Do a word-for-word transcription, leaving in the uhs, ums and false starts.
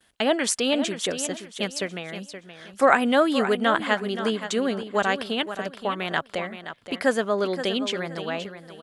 I understand you, Joseph, answered Mary, for I know you would not have me leave doing what I can for the poor man up there, because of a little danger in the way.